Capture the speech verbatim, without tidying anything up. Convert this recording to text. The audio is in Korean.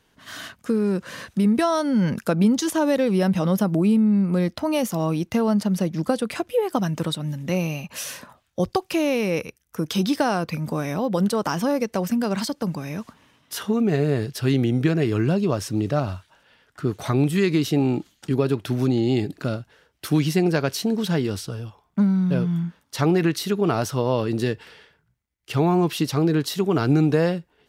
그 민변, 그러니까 민주사회를 위한 변호사 모임을 통해서 이태원 참사 유가족 협의회가 만들어졌는데 어떻게 그 계기가 된 거예요? 먼저 나서야겠다고 생각을 하셨던 거예요? 처음에 저희 민변에 연락이 왔습니다. 그 광주에 계신 유가족 두 분이, 그러니까 두 희생자가 친구 사이였어요. 음. 장례를 치르고 나서 이제 경황 없이 장례를 치르고 났는데